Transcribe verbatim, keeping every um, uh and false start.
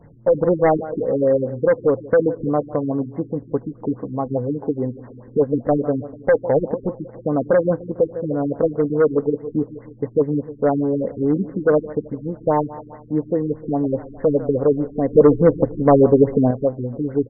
odrywa wzroku od celu, przynosią nam dziesięć pocisków w magazynku, więc jest naprawdę spoko. Te pociski są naprawdę skuteczne, na naprawdę duże odległości jesteśmy w stanie likwidować przeciwnika i jesteśmy w stanie strzelać do wrogi snajperów, nie jest taki mało odległości na naprawdę dużych